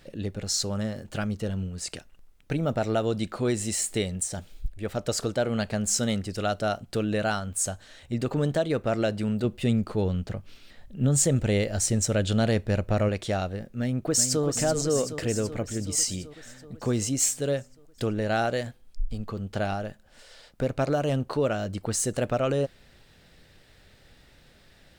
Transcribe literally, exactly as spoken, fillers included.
le persone tramite la musica. Prima parlavo di coesistenza. Vi ho fatto ascoltare una canzone intitolata Tolleranza. Il documentario parla di un doppio incontro. Non sempre ha senso ragionare per parole chiave, ma in questo, ma in questo caso senso, credo senso, proprio senso, di sì. Senso, Coesistere, tollerare, incontrare. Per parlare ancora di queste tre parole